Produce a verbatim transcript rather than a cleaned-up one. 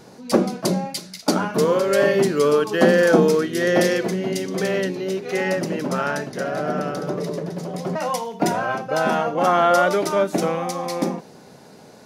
Akore ìròdé òye mi mẹ́nìkẹ́ mi máa jà. Bàbá wa ló kọ́ sàn.